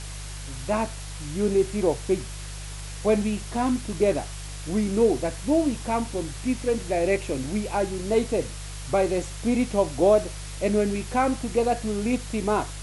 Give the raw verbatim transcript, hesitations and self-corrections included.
that unity of faith. When we come together, we know that though we come from different directions, we are united by the Spirit of God. And when we come together to lift him up,